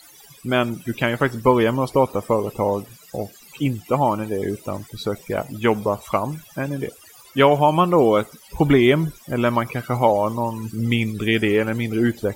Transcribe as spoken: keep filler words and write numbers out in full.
Men du kan ju faktiskt börja med att starta företag och inte ha en idé utan försöka jobba fram en idé. Ja, har man då ett problem eller man kanske har någon mindre idé eller mindre utveckling